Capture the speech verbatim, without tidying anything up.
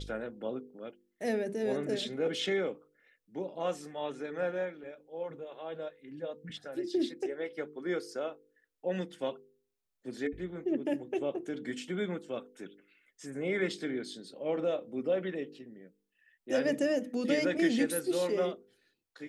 tane balık var. Evet, evet, Onun evet. dışında bir şey yok. Bu az malzemelerle orada hala elli altmış tane çeşit yemek yapılıyorsa o mutfak kudretli bir mutfaktır, güçlü bir mutfaktır. Siz neyi eleştiriyorsunuz? Orada buğday bile ekilmiyor. Yani evet, evet. Buğday ekmeği lüks bir şey.